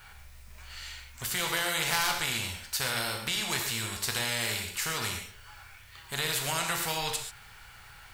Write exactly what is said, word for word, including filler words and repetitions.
We feel very happy to be with you today, truly. It is wonderful